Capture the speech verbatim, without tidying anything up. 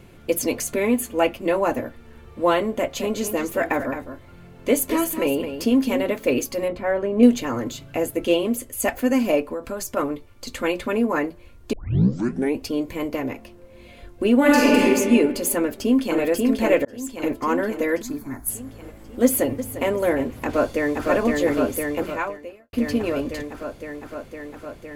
It's an experience like no other, one that changes, that changes them, forever. them forever. This past May, Team Canada faced an entirely new challenge as the Games set for The Hague were postponed to twenty twenty-one due to the covid nineteen pandemic. We want to introduce you to some of Team Canada's Team competitors Canada, and honor Canada, their achievements. Listen and learn about their incredible about their, journeys their, and how they are continuing to...